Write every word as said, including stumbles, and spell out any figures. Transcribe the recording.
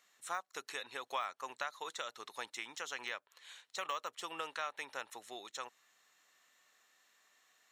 pháp thực hiện hiệu quả công tác hỗ trợ thủ tục hành chính cho doanh nghiệp, trong đó tập trung nâng cao tinh thần phục vụ trong